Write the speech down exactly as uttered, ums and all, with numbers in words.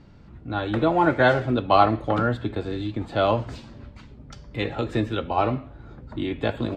Now you don't want to grab it from the bottom corners because as you can tell, it hooks into the bottom. So you definitely